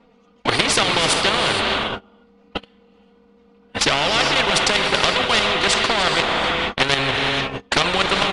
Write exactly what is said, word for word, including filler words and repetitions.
Well, he's almost done. See, all I did was take the other wing, just carve it, and then come with the